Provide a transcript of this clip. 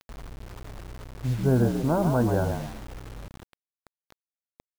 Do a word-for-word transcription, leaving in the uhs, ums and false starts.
Весна моя.